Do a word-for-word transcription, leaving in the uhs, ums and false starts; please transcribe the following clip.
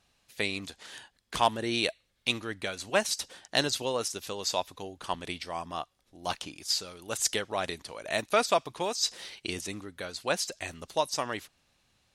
famed comedy Ingrid Goes West, and as well as the philosophical comedy drama Lucky. So let's get right into it. And first up, of course, is Ingrid Goes West, and the plot summary